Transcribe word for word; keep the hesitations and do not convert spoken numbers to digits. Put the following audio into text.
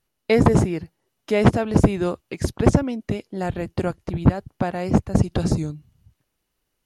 Es decir, que ha establecido expresamente la retroactividad para esta situación.